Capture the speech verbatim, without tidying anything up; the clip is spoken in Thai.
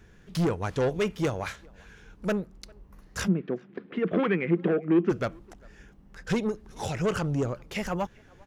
เกี่ยวว่ะโจ๊กไม่เกี่ยวว่ะมันทำไมโจ๊กพี่จะพูดยังไงให้โจ๊กรู้สึกแบบเฮ้ยมึงขอโทษคำเดียวแค่คำว่า